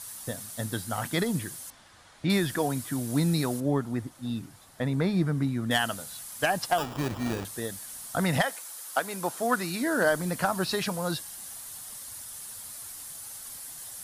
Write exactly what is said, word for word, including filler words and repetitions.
him and does not get injured, he is going to win the award with ease. And he may even be unanimous. That's how good he has been. I mean, heck, I mean, before the year, I mean, the conversation was,